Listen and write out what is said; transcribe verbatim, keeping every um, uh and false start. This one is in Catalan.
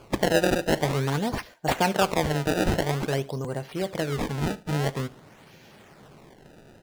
Les obres animades estan representades per exemple a iconografia tradicional en llatí.